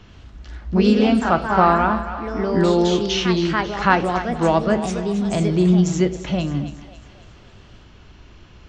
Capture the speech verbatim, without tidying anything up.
William Farquhar, Loh Chi Kite Roberts, and Lim Tze Peng.